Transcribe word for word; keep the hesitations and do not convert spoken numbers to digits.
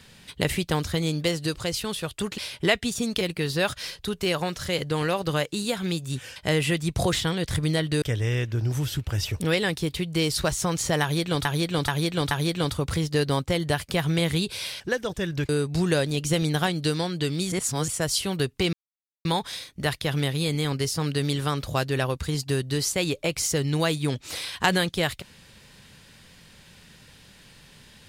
La fuite a entraîné une baisse de pression sur toute la piscine quelques heures. Tout est rentré dans l'ordre hier midi. Euh, jeudi prochain, le tribunal de Calais est de nouveau sous pression. Oui, l'inquiétude des soixante salariés de l'entarié de l'entarié de l'entarié de l'entreprise de dentelle d'Arker Mairie. La dentelle de Boulogne examinera une demande de mise en cessation de paiement. D'Arker Mairie est né en décembre deux mille vingt-trois de la reprise de Deseille ex-Noyon. À Dunkerque.